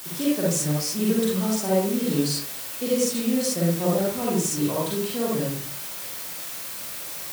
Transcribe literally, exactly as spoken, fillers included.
to give themselves even to hostile leaders, it is to use them for their policy or to kill them.